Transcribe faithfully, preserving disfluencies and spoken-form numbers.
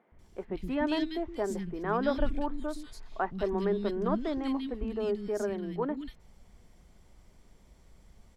Efectivamente, se han destinado los recursos. Hasta el momento no tenemos peligro de cierre de ninguna